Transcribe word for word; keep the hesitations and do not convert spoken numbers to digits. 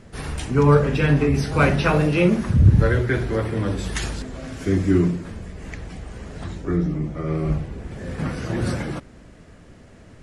Your agenda is quite challenging. Thank you, President. Uh,